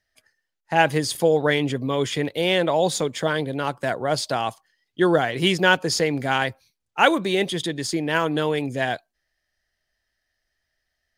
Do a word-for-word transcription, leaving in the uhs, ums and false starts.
have his full range of motion and also trying to knock that rust off. You're right. He's not the same guy. I would be interested to see now, knowing that